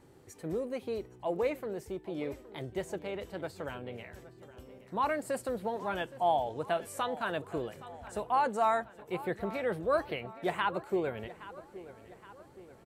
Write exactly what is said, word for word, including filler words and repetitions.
is to move the heat away from the C P U and dissipate it to the surrounding air. Modern systems won't run at all without some kind of cooling, so odds are, if your computer's working, you have a cooler in it.